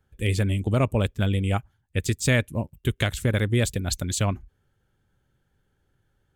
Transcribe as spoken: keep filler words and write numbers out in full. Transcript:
ei se niin kuin veropoliittinen linja. Että sitten se, että tykkääkö Federin viestinnästä, niin se on